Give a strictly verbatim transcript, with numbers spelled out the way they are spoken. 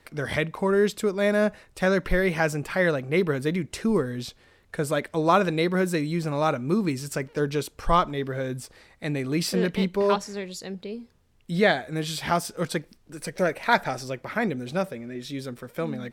their headquarters to Atlanta, Tyler Perry has entire like neighborhoods. They do tours because like a lot of the neighborhoods they use in a lot of movies, it's like they're just prop neighborhoods and they lease them to people. Houses are just empty. Yeah, and there's just houses, or it's like it's like they're like half houses like behind them. There's nothing, and they just use them for filming. Mm-hmm. Like